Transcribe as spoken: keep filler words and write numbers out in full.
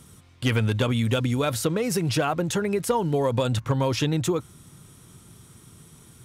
Given the W W F's amazing job in turning its own moribund promotion into a